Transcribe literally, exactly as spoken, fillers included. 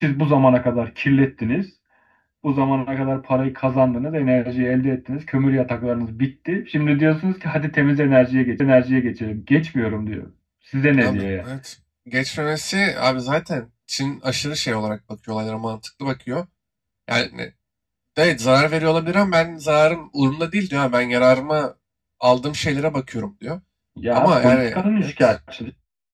Siz bu zamana kadar kirlettiniz. Bu zamana kadar parayı kazandınız, enerjiyi elde ettiniz, kömür yataklarınız bitti. Şimdi diyorsunuz ki hadi temiz enerjiye geç, enerjiye geçelim. Geçmiyorum diyor. Size ne abi, diyor ya? Evet. Geçmemesi abi zaten Çin aşırı şey olarak bakıyor olaylara, mantıklı bakıyor. Yani evet zarar veriyor olabilir ama ben zararım umurumda değil diyor. Ben yararıma aldığım şeylere bakıyorum diyor. Ya ama yani politikanın evet, şikayetçisi.